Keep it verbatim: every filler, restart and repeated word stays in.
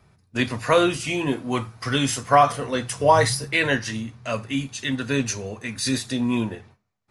The proposed unit would produce approximately twice the energy of each individual existing unit.